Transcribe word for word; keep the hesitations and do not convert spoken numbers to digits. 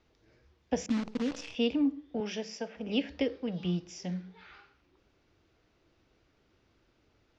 посмотреть фильм ужасов лифты убийцы